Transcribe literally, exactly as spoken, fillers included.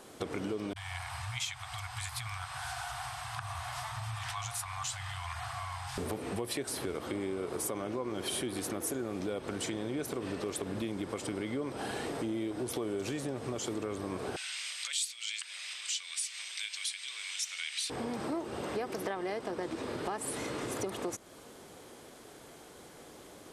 Определенные вещи, которые позитивно будут ложиться на наш регион. Во всех сферах. И самое главное, все здесь нацелено для привлечения инвесторов, для того, чтобы деньги пошли в регион и условия жизни наших граждан. Качество жизни улучшалось. Мы для этого все делаем и стараемся. Ну, я поздравляю тогда вас с тем, что